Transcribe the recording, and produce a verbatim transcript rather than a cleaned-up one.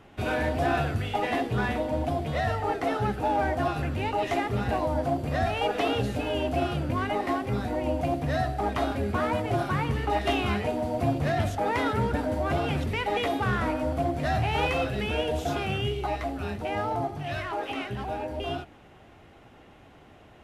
Learn how to read and write. Do and do and four. Don't forget to shut the door. A, B, C, D, one and one and three. Five and five is ten. The square root of twenty is fifty-five. A, B, C, L, L, N, O, P.